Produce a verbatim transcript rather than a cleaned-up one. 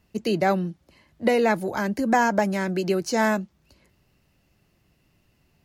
tỷ đồng. Đây là vụ án thứ ba bà Nhàn bị điều tra.